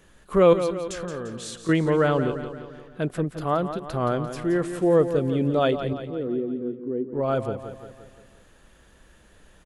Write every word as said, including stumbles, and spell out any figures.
Crows turn, scream around it, and from time to time three or four of them unite in area with a great rival.